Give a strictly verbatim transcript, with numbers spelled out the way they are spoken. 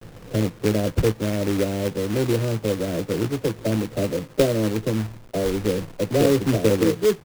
kind of stood out personality guys, or maybe a handful of guys that were just like fun to cover. John Anderson, always a, a that was my favorite. Just